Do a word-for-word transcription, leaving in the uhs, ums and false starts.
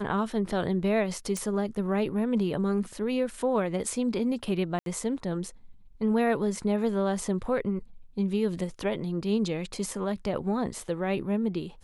often felt embarrassed to select the right remedy among three or four that seemed indicated by the symptoms, and where it was nevertheless important, in view of the threatening danger, to select at once the right remedy.